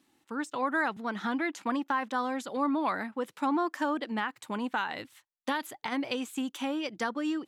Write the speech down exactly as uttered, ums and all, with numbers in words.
First order of one hundred twenty-five dollars or more with promo code M A C twenty-five. That's M A C K W